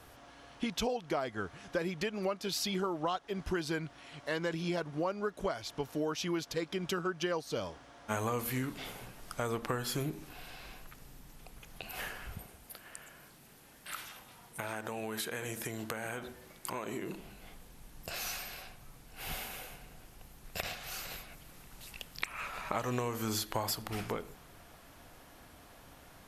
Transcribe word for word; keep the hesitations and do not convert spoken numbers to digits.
He told Geiger that he didn't want to see her rot in prison and that he had one request before she was taken to her jail cell. I love you as a person. And I don't wish anything bad on you. I don't know if this is possible, but